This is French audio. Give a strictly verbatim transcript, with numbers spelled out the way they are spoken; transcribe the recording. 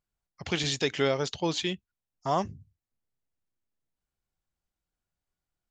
Après, j'hésite avec le R S trois aussi. Hein?